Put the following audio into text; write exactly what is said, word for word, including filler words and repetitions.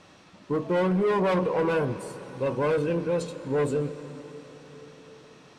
Who told you about omens? The boy's interest was in